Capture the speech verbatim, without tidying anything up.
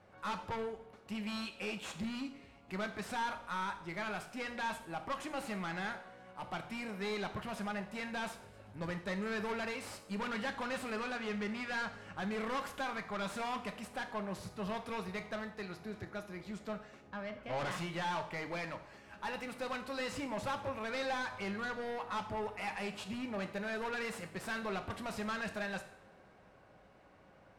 Apple T V H D, que va a empezar a llegar a las tiendas la próxima semana. A partir de la próxima semana en tiendas, noventa y nueve dólares. Y bueno, ya con eso le doy la bienvenida a mi rockstar de corazón, que aquí está con nosotros directamente en los estudios de Caster en Houston. A ver, ¿qué? Ahora era? Sí, ya, ok, bueno. Ahí la tiene usted. Bueno, entonces le decimos, Apple revela el nuevo Apple H D, noventa y nueve dólares, empezando la próxima semana, estará en las